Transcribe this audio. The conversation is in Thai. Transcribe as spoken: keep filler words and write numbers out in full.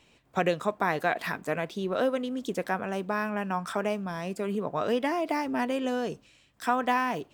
พอเดินเข้าไปก็ถามเจ้าหน้าที่ว่าเอ้ยวันนี้มีกิจกรรมอะไรบ้างแล้วน้องเข้าได้ไหมเจ้าหน้าที่บอกว่าเอ้ยได้ได้มาได้เลยเข้าได้